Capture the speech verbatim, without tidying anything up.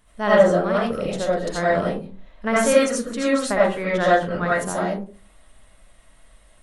That is unlikely, interrupted Tarling, and I say this with due respect for your judgment, Whiteside.